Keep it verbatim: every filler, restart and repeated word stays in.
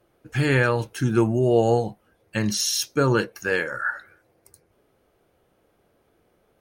the pail to the wall and spill it there.